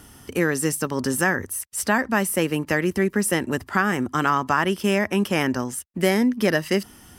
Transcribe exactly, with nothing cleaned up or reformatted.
Irresistible desserts. Start by saving thirty-three percent with Prime on all body care and candles. Then get a fifty